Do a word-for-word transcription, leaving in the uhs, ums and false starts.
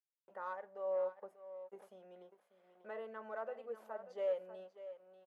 ritardo, cose simili. Ma ero innamorata di questa Jenny